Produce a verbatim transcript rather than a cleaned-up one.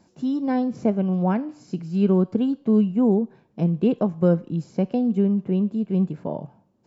T nine seven one six zero three two U and date of birth is second June twenty twenty four